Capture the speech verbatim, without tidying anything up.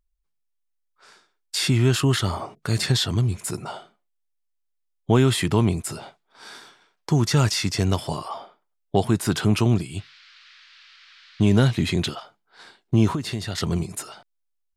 契约书上该签什么名字呢？我有许多名字，度假期间的话，我会自称钟离。你呢，旅行者？你会签下什么名字？